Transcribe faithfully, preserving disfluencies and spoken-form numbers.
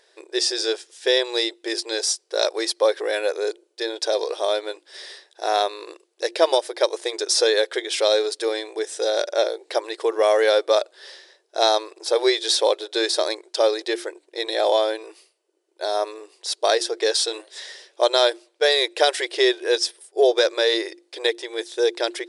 This is a family business that we spoke around at the dinner table at home, and um, they come off a couple of things that uh, Cricket Australia was doing with uh, a company called Rario, but um, so we decided to do something totally different in our own um, space, I guess. And I know, being a country kid, it's all about me connecting with the country